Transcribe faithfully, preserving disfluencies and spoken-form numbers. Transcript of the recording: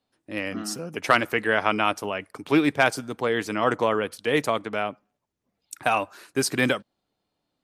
And mm. so they're trying to figure out how not to like completely pass it to the players. An article I read today talked about how this could end up